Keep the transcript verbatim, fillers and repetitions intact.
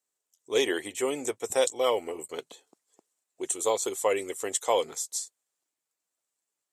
Later he joined the Pathet Lao movement, which was also fighting the French colonists.